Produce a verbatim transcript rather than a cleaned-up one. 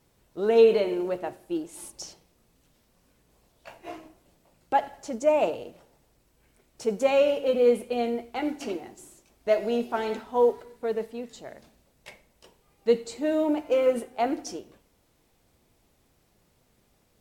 laden with a feast. But today, today it is in emptiness that we find hope for the future. The tomb is empty.